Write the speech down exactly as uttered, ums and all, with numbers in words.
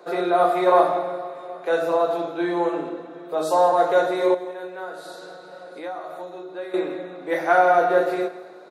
الآخرة كثرة الديون، فصار كثير من الناس يأخذ الدين بحاجة